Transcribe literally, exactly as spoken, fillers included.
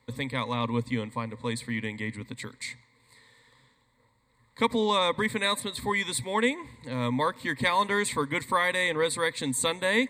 to think out loud with you and find a place for you to engage with the church. A couple uh, brief announcements for you this morning. Uh, mark your calendars for Good Friday and Resurrection Sunday.